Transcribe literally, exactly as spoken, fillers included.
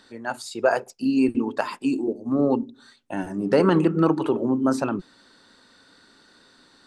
نفسي بقى تقيل وتحقيق وغموض. يعني دايما ليه بنربط الغموض مثلا